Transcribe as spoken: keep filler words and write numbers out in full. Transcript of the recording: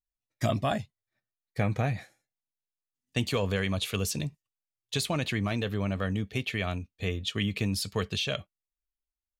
Kanpai. Kanpai. Thank you all very much for listening. Just wanted to remind everyone of our new Patreon page where you can support the show.